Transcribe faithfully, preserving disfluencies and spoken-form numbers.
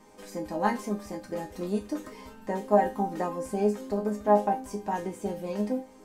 por cento online, cem por cento gratuito. Então eu quero convidar vocês todas para participar desse evento